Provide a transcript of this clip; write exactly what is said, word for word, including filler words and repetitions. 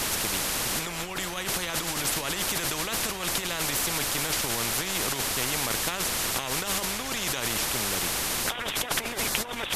نوموړي وایي په یادو ولسوالۍ کې د دولت تر ولکې لاندې سیمه کې نه ښوونځی، روغتیايي مرکز او نه هم نورې ادارې شتون لري.